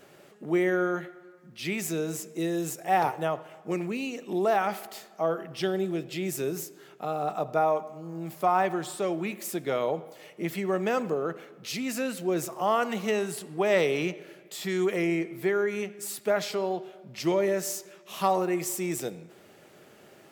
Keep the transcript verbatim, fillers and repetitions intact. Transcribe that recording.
where Jesus is at. Now, when we left our journey with Jesus uh, about five or so weeks ago, if you remember, Jesus was on his way to a very special, joyous holiday season.